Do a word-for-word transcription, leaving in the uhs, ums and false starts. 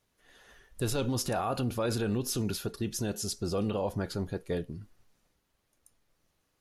Deshalb muss der Art und Weise der Nutzung des Vertriebsnetzes besondere Aufmerksamkeit gelten.